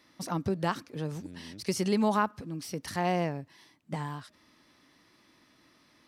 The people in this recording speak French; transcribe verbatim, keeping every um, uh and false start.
un peu dark, j'avoue, mmh. parce que c'est de l'emo-rap, donc c'est très euh, dark.